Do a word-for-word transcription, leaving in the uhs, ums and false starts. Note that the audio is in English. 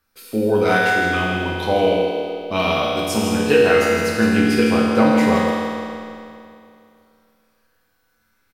for the actual nine one one call uh, that someone had hit has, because apparently he was hit by a dump truck.